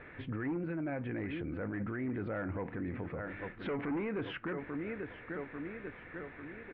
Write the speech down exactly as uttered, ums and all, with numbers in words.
dreams and imaginations. Every dream, desire, and hope can be fulfilled. So for me, the script. So for me, the script. So for me, the script. For me, the